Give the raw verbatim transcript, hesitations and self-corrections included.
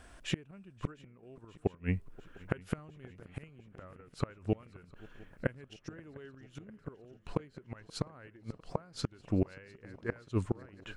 She had hunted Britain over for me, had found me at the hanging bout outside of London, and had straightway resumed her old place at my side in the placidest way and as of right.